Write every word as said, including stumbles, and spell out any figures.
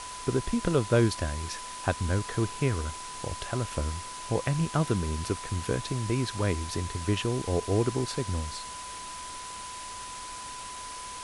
But the people of those days had no coherer or telephone or any other means of converting these waves into visual or audible signals.